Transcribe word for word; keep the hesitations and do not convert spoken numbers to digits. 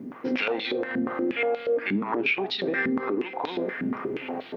А еще я машу тебя рукой.